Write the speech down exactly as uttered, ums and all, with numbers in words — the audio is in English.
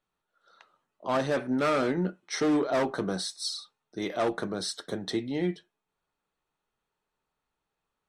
"I have known true alchemists," the alchemist continued.